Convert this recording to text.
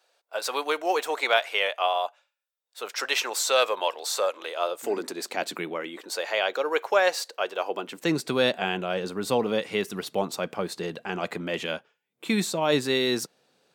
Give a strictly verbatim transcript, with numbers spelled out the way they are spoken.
Uh, so we, we, what we're talking about here are sort of traditional server models, certainly, uh, fall into this category where you can say, hey, I got a request, I did a whole bunch of things to it, and I, as a result of it, here's the response I posted, and I can measure queue sizes,